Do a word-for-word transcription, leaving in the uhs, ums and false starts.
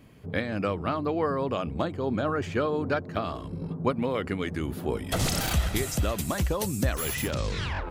And around the world on Mike O'Mara Show dot com. What more can we do for you? It's the Mike O'Mara Show.